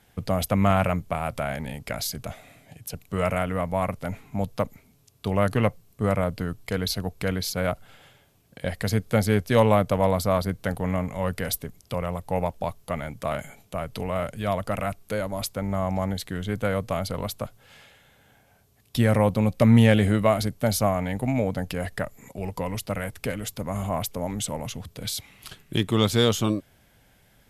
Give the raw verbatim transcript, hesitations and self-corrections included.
jotain sitä määränpäätä, ei niinkään sitä itse pyöräilyä varten, mutta tulee kyllä pyöräytyy kelissä kuin kelissä ja ehkä sitten siitä jollain tavalla saa sitten, kun on oikeasti todella kova pakkanen tai, tai tulee jalkarättejä vasten naamaan, niin kyllä siitä jotain sellaista kieroutunutta mielihyvää sitten saa niin kuin muutenkin ehkä ulkoilusta, retkeilystä vähän haastavammissa olosuhteissa. Niin kyllä se, jos on